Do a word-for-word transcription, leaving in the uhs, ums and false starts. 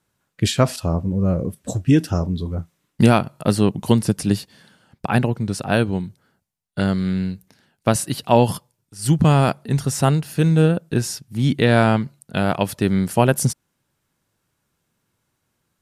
geschafft haben oder probiert haben sogar. Ja, also grundsätzlich beeindruckendes Album. Ähm, was ich auch super interessant finde, ist, wie er äh, auf dem vorletzten